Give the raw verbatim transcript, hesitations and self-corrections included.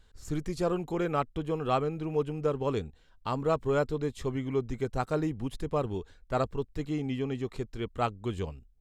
স্মৃতিচারণ করে নাট্যজন রামেন্দু মজুমদার বলেন, আমরা প্রয়াতদের ছবিগুলোর দিকে তাকালেই বুঝতে পারব তারা প্রত্যেকেই নিজ নিজ ক্ষেত্রে প্রাজ্ঞজন